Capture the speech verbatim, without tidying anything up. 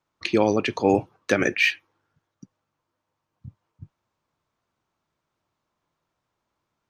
archaeological damage.